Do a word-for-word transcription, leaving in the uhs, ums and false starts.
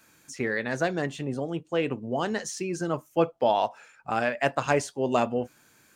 here. And as I mentioned, he's only played one season of football uh, at the high school level